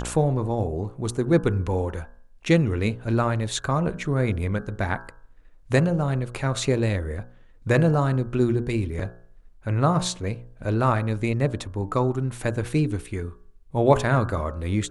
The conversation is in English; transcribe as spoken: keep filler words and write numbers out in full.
form of all was the ribbon border, generally a line of scarlet geranium at the back, then a line of calceolaria, then a line of blue lobelia, and lastly a line of the inevitable golden feather feverfew, or what our gardener used